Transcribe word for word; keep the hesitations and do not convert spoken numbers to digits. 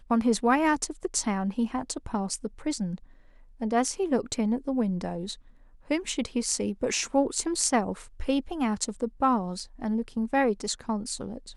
On his way out of the town he had to pass the prison, and as he looked in at the windows, whom should he see but Schwartz himself peeping out of the bars and looking very disconsolate.